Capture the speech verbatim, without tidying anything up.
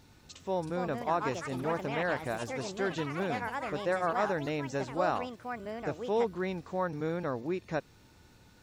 full moon of August in North America is the sturgeon moon, but there are other names as well. The full green corn moon or wheat cut